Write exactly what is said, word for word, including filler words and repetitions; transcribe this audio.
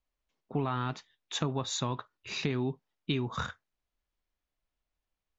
gwlad, tywysog, lliw, uwch.